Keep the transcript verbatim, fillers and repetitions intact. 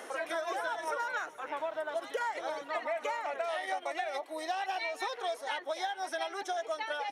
¿Por qué? Por favor, de la ¿Por qué? ¿Por qué? Ellos nos deben cuidar a nosotros, apoyarnos en la lucha de contra...